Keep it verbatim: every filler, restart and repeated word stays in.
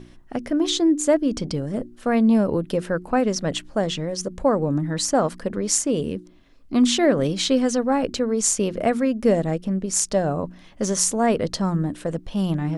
I commissioned Zebi to do it, for I knew it would give her quite as much pleasure as the poor woman herself could receive, and surely she has a right to receive every good I can bestow as a slight atonement for the pain I have